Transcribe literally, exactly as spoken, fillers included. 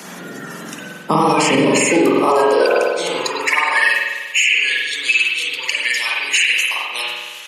巴水树阿兰的印度扎维是一名印度政治家、律师、法官。